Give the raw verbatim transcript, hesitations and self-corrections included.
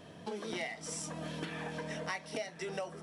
Yes, I can't do no